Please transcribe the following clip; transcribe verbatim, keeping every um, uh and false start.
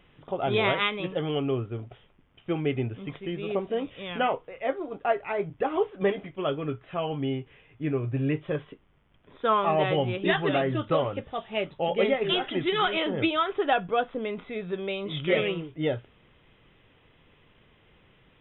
It's called Annie, yeah, right? Annie. Which everyone knows the film made in the sixties or something. Yeah. Now, everyone, I, I doubt many people are going to tell me, you know, the latest song album that you have to be total hip hop head. Or, yeah, exactly. It's, you know, it's Beyonce that brought him into the mainstream. Yes. yes.